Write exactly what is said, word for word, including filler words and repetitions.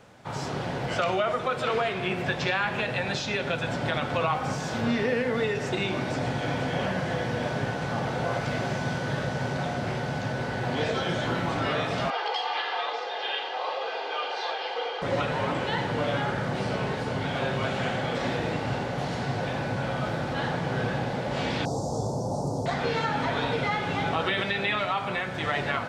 So whoever puts it away needs the jacket and the shield because it's going to put off serious heat. Oh, we have an inhaler up and empty right now.